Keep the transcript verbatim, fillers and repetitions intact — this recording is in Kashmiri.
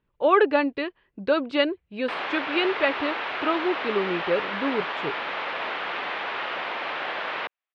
اوٚڑ گھنٹہٕ دوٚبۍجٮ۪ن یُس شُپین پٮ۪ٹھٕ ترٛۆوُہ کلومیٹر دوٗر چھُ۔